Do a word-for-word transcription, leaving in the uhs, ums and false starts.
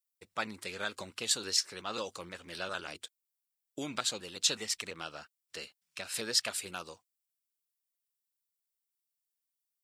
Pan integral con queso descremado o con mermelada light. Un vaso de leche descremada, té, café descafeinado.